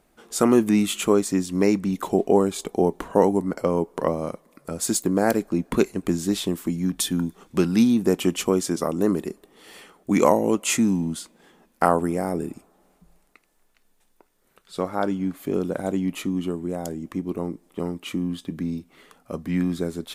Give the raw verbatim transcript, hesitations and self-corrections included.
Some of these choices may be coerced or program, uh, uh, uh, systematically put in position for you to believe that your choices are limited. We all choose our reality. So how do you feel that? How do you choose your reality? People don't don't choose to be abused as a